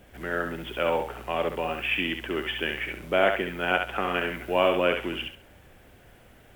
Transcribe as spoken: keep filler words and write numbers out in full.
Merriman's elk, Audubon sheep to extinction. Back in that time, wildlife was